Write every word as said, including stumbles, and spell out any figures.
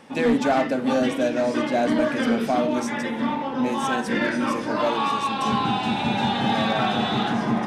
Theory dropped, I realized that all the jazz records my father listened to made sense with the music my brother was listening to. And, uh,